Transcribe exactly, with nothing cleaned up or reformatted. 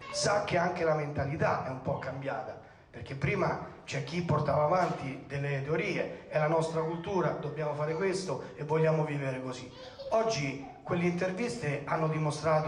sa che anche la mentalità è un po' cambiata, perché prima c'è chi portava avanti delle teorie, è la nostra cultura, dobbiamo fare questo e vogliamo vivere così. Oggi quelle interviste hanno dimostrato